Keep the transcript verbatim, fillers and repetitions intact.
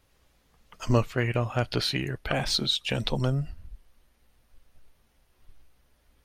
I'm afraid I'll have to see your passes, gentlemen.